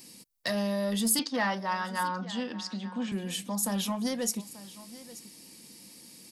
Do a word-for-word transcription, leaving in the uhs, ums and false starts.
Heu, je sais qu'il y a il y a il y a un dieu parce que du coup je je pense à janvier parce que